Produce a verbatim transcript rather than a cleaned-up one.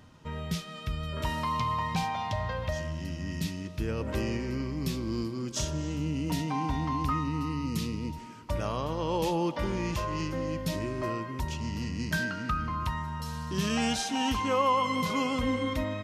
一粒流星流对彼边去，伊是向阮。